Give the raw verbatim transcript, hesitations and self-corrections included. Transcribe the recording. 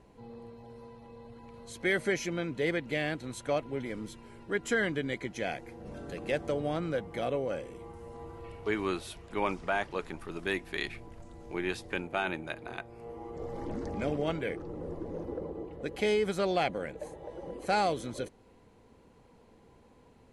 Spearfishermen David Gant and Scott Williams returned to Nickajack to get the one that got away. We was going back looking for the big fish. We just couldn't find him that night. No wonder. The cave is a labyrinth. Thousands of